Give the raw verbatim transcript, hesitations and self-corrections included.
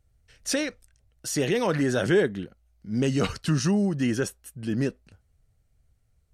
Tu sais, c'est rien contre les aveugles, mais il y a toujours des esti de limites.